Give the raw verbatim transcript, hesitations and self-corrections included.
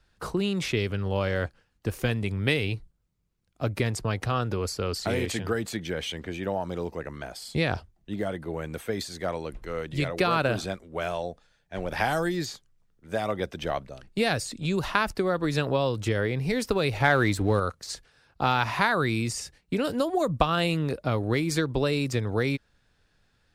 clean-shaven lawyer defending me against my condo association. I think it's a great suggestion because you don't want me to look like a mess. Yeah. You got to go in. The face has got to look good. You, you got to represent well. And with Harry's, that'll get the job done. Yes, you have to represent well, Jerry. And here's the way Harry's works. Uh, Harry's, you know, no more buying uh, razor blades and razor.